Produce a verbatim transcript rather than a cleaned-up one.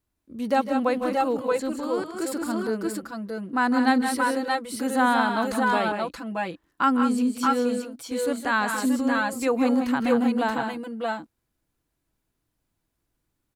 बिदा-फंबायफोरखौ जोबोद गोसोखांदों गोसोखांदों मानोना बिसोरो गोजानाव थांबाय। आं मिजिंथियो बिसोर दासिमबो बेवहायनो थानायमोनब्ला।